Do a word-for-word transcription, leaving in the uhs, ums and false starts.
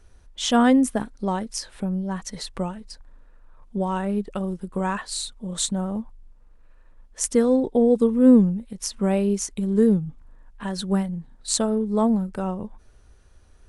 shines that light from lattice bright, wide o'er the grass or snow. Still all the room its rays illume, as when, so long ago,